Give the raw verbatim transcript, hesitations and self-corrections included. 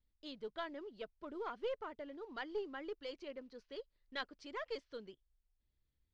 ఈ దుకాణం ఎప్పుడూ అవే పాటలను మళ్ళీ మళ్ళీ ప్లే చేయడం చూస్తే నాకు చిరాకేస్తుంది.